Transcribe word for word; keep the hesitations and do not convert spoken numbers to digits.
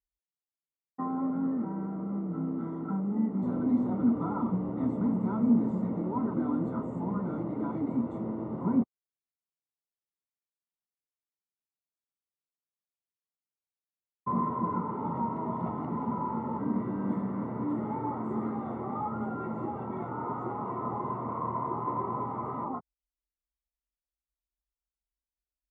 seventy-seven a pound. In Smith County, Mississippi, watermelons are four ninety-nine each. Great.